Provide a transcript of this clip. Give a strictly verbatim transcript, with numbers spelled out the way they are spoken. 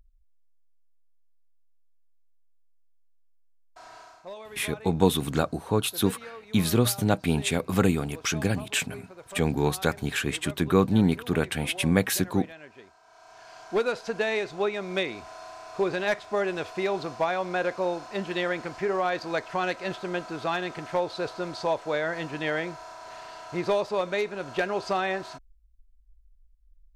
się obozów dla uchodźców i wzrost napięcia w rejonie przygranicznym. W ciągu ostatnich sześciu tygodni niektóre części Meksyku who is an expert in the fields of biomedical engineering, computerized electronic instrument design and control systems, software engineering. He's also a maven of general science.